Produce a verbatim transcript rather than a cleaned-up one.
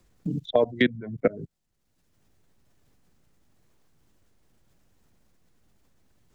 صعب جدا فعلا.